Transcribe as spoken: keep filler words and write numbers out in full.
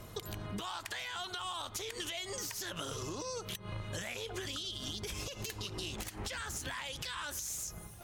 But they are not invincible. They bleed, just like us.